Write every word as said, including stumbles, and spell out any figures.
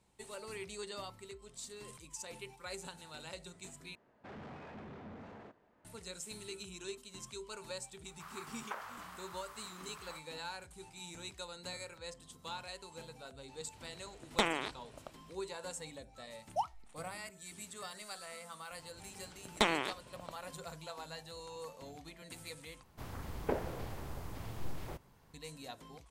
वालों रेडी हो जाओ, आपके लिए कुछ एक्साइटेड प्राइस आने वाला है, जो कि स्क्रीन को जर्सी मिलेगी हीरोइक की, जिसके ऊपर वेस्ट भी दिखेगी। तो बहुत ही यूनिक लगेगा यार, क्योंकि हीरोइक का बंदा अगर वेस्ट छुपा रहा है तो गलत बात भाई, वेस्ट पहने हो ऊपर से दिखाओ, वो ज्यादा सही लगता है। और हाँ यार, ये भी जो आने वाला है हमारा जल्दी जल्दी हीरोइक का, मतलब हमारा जो अगला वाला जो O B twenty three update मिलेंगी आपको।